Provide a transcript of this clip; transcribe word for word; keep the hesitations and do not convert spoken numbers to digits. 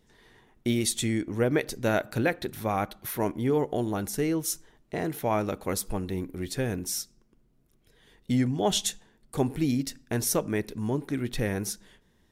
is to remit the collected V A T from your online sales and file the corresponding returns. You must complete and submit monthly returns